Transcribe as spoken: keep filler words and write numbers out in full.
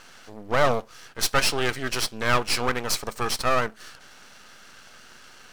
well, especially if you're just now joining us for the first time.